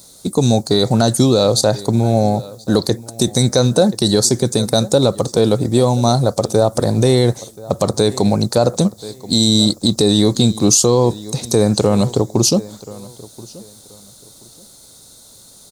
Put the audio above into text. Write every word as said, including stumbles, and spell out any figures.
y como que es una ayuda, o sea, es como lo que a ti te encanta, que yo sé que te encanta, la parte de los idiomas, la parte de aprender, la parte de comunicarte, y, y te digo que incluso este, dentro de nuestro curso